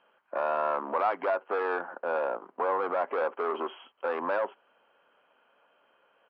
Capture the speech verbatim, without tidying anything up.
Um, when I got there, uh, well, let me back up. There was a, a male